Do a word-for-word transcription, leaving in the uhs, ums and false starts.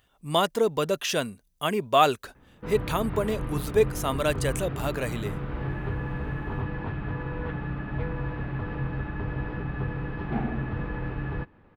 मात्र बदक्षन आणि बाल्ख हे ठामपणे उझबेक साम्राज्याचा भाग राहिले.